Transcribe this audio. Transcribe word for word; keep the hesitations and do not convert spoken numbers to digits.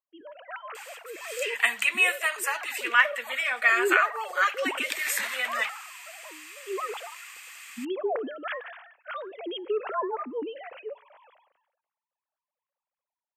And give me a thumbs up if you like the video, guys. I will likely get this again next.